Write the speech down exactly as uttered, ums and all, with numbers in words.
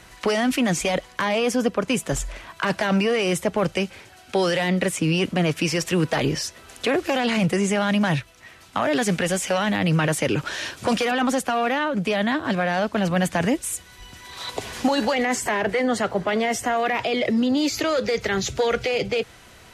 puedan financiar a esos deportistas. A cambio de este aporte podrán recibir beneficios tributarios. Yo creo que ahora la gente sí se va a animar. Ahora las empresas se van a animar a hacerlo. ¿Con quién hablamos a esta hora? Diana Alvarado, con las buenas tardes. Muy buenas tardes. Nos acompaña a esta hora el ministro de Transporte de